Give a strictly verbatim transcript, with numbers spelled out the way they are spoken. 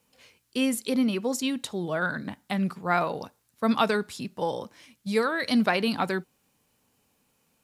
is it enables you to learn and grow from other people. You're inviting other